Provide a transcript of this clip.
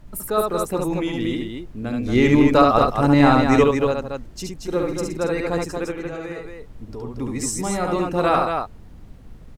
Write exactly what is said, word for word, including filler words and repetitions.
ಪ್ರಸ್ಥಭೂಮಿಲಿ ನಂಗೆ ಏನು ಅಂತ ಅರ್ಥನೇ ಆಗದಿರೋ ಚಿತ್ರ ವಿಚಿತ್ರ ರೇಖಾಚಿತ್ರಗಳಿದ್ದಾವೆ. ದೊಡ್ಡ ವಿಸ್ಮಯ ಅದೊಂಥರ.